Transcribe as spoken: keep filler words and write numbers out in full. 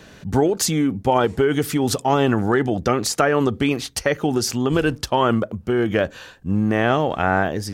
Brought to you by Burger Fuel's Iron Rebel. Don't stay on the bench. Tackle this limited time burger now. Uh, as